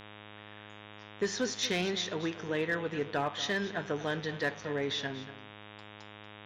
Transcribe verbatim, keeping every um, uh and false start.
This was changed a week later with the adoption of the London Declaration.